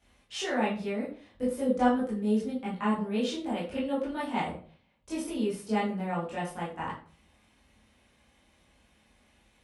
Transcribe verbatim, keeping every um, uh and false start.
Sure, I'm here, but so dumb with amazement and admiration that I couldn't open my head. To see you standing there all dressed like that.